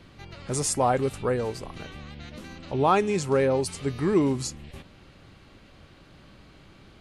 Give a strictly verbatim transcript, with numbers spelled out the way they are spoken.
has a slide with rails on it. Align these rails to the grooves